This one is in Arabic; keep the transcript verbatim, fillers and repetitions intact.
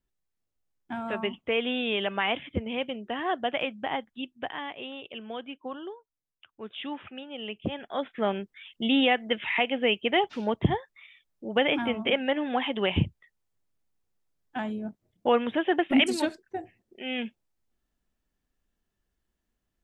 اه. فبالتالي لما عرفت ان هي بنتها بدأت بقى تجيب بقى ايه الماضي كله، وتشوف مين اللي كان اصلا ليه يد في حاجة زي كده في موتها، وبدأت اه. تنتقم منهم واحد واحد. ايوه. هو المسلسل بس عيب كنت الم... شفت مم.